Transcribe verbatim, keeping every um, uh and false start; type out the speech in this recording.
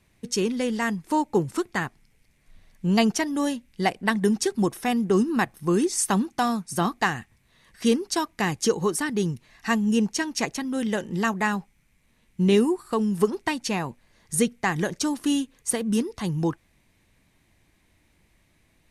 cơ chế lây lan vô cùng phức tạp. Ngành chăn nuôi lại đang đứng trước một phen đối mặt với sóng to gió cả, khiến cho cả triệu hộ gia đình, hàng nghìn trang trại chăn nuôi lợn lao đao. Nếu không vững tay chèo, dịch tả lợn châu Phi sẽ biến thành một